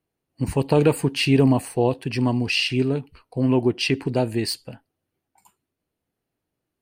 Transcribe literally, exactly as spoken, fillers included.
Um fotógrafo tira uma foto de uma mochila com o logotipo da Vespa.